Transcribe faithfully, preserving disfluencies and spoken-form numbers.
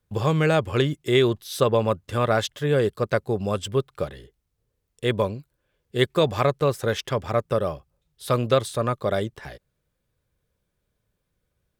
କୁମ୍ଭମେଳା ଭଳି ଏ ଉତ୍ସବ ମଧ୍ୟ ରାଷ୍ଟ୍ରୀୟ ଏକତାକୁ ମଜବୁତ୍ କରେ ଏବଂ 'ଏକ ଭାରତ ଶ୍ରେଷ୍ଠ ଭାରତ'ର ସଂଦର୍ଶନ କରାଇଥାଏ ।